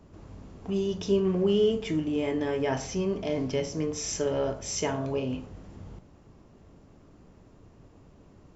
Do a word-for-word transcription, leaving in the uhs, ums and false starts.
Wee Kim Wee Juliana Yasin and Jasmine Ser Xiang Wei